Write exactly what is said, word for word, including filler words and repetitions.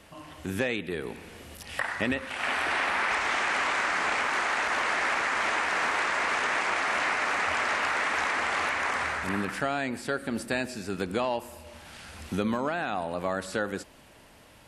They do. And it And in the trying circumstances of the Gulf, the morale of our service